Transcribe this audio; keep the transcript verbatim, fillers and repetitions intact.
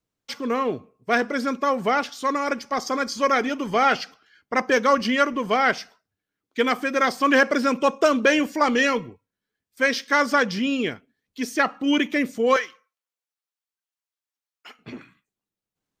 Vasco não. Vai representar o Vasco só na hora de passar na tesouraria do Vasco, para pegar o dinheiro do Vasco. Porque na federação ele representou também o Flamengo. Fez casadinha. Que se apure quem foi.